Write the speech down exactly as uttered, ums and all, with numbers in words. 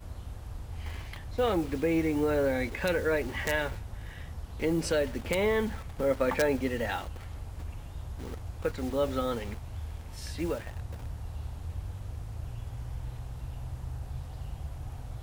So I'm debating whether I cut it right in half inside the can or if I try and get it out. I'm gonna put some gloves on and see what happens.